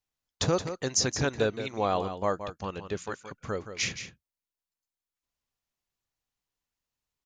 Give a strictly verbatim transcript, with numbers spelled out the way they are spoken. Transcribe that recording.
Took and Secunda meanwhile embarked upon a different approach.